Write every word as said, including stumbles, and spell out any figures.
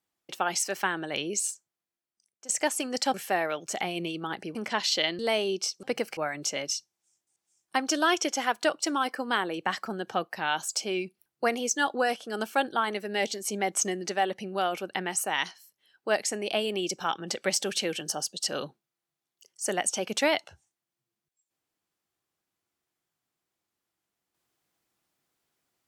Advice for families. Discussing the topic of referral to A and E might be concussion, laid, because warranted. I'm delighted to have Doctor Michael Malley back on the podcast who, when he's not working on the front line of emergency medicine in the developing world with M S F, works in the A and E department at Bristol Children's Hospital. So let's take a trip.